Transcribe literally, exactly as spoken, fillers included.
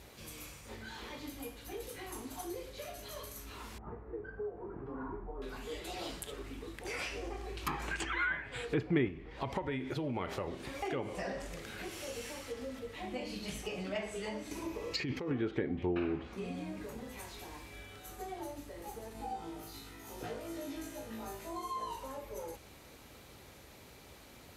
I just paid twenty pounds on this jackpot. It's me. I probably, it's all my fault. Go on. I think she's just getting restless. She's probably just getting bored. Yeah.